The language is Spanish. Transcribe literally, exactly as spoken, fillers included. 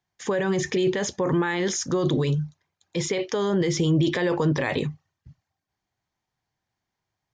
fueron escritas por Myles Goodwyn, excepto donde se indica lo contrario.